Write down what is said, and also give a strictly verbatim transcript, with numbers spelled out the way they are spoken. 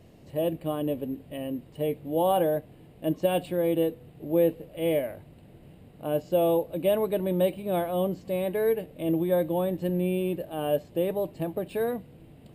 head kind of and, and take water and saturate it with air. Uh, so again, we're going to be making our own standard, and we are going to need a stable temperature.